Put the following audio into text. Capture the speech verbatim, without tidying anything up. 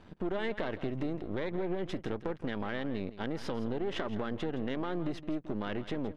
पुराय कारकिर्दींत वेगवेगळ्या चित्रपट नेमाळ्यांनी आनी सौंदर्य शाबवांचेर नेमान दिसपी कुमारीचे